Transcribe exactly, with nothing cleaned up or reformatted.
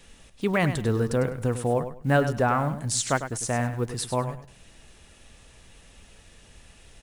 He ran to the litter, therefore, knelt down and struck the sand with his forehead.